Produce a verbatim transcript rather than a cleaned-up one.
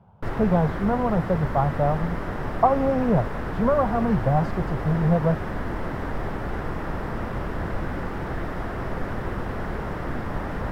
Hey guys, remember when I fed the five thousand? Oh yeah, yeah, yeah. Do you remember how many baskets of food we had left?